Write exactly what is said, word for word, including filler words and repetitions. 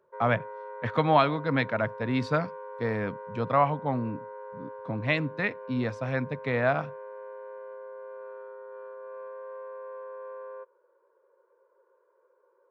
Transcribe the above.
A ver, es como algo que me caracteriza, que yo trabajo con, con gente y esa gente queda